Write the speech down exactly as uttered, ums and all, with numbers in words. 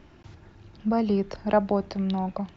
болит работы много